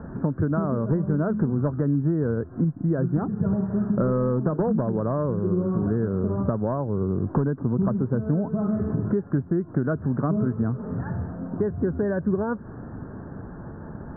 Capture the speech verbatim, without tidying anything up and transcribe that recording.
championnat euh, régional que vous organisez euh, ici à Gien. Euh, D'abord, bah, voilà, euh, je voulais euh, savoir, euh, connaître votre association. Qu'est-ce que c'est que l'Atout Grimpe Gien? Qu'est-ce que c'est l'Atout Grimpe?